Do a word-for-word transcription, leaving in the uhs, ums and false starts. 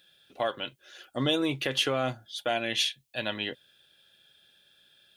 department are mainly Quechua, Spanish, and Amerindian.